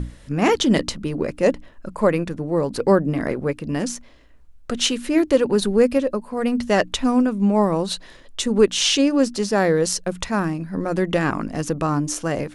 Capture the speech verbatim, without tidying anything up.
Imagine it to be wicked, according to the world's ordinary wickedness, but she feared that it was wicked according to that tone of morals to which she was desirous of tying her mother down as a bond slave.